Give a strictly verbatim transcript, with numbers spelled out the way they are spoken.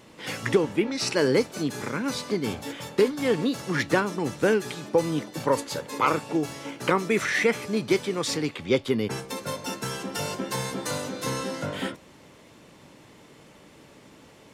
Kdo vymyslel letní prázdniny, ten měl mít už dávno velký pomník uprostřed parku, kam by všechny děti nosily květiny.